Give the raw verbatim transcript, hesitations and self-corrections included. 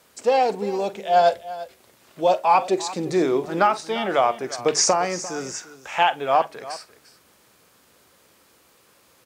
Instead, we look at what optics can do, and not standard optics, but science's patented optics.